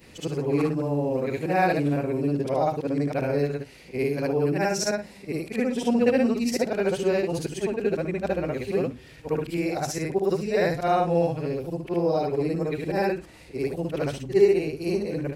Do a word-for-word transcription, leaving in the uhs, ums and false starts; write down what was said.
Nosotros el gobierno regional, hay una reunión de trabajo también para ver eh, la gobernanza. Eh, creo que son buenas noticias para la ciudad de Concepción, pero también para la región, porque hace pocos días estábamos eh, junto al gobierno regional, eh, junto a la SUTERE, en el